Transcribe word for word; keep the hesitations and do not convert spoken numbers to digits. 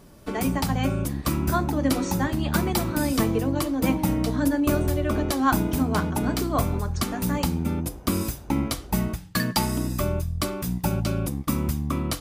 下り坂です。関東でも次第に雨の範囲が広がるので、お花見をされる方は今日は雨具をお持ちください。